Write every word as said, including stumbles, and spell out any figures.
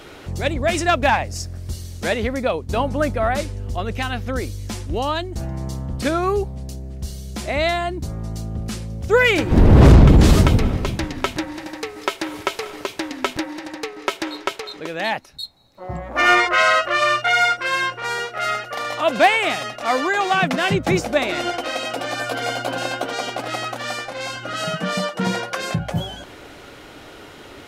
Ready? Raise it up, guys. Ready? Here we go. Don't blink, all right? On the count of three. One, two, and three. Look at that. A band, a real live ninety piece band.